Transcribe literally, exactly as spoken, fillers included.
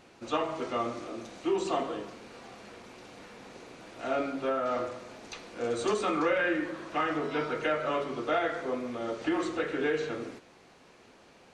Jump the gun and do something. And uh, uh, Susan Ray kind of let the cat out of the bag on uh, pure speculation.